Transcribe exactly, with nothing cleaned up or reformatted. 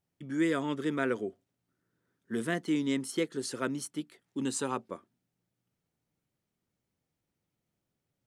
attribué à André Malraux. Le vingt et unième siècle sera mystique ou ne sera pas.